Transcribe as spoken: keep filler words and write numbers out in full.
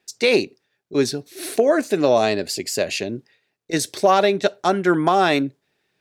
state, who is fourth in the line of succession, is plotting to undermine